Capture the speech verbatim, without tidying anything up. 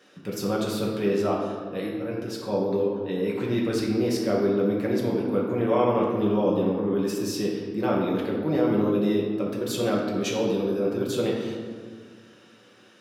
Il personaggio a sorpresa, è il parente scomodo e e quindi poi si innesca quel meccanismo per cui alcuni lo amano, alcuni lo odiano, proprio per le stesse dinamiche, perché alcuni amano vedere tante persone, altri invece odiano vedere tante persone